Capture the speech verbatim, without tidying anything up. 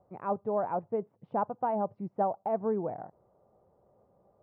outdoor outfits, Shopify helps you sell everywhere.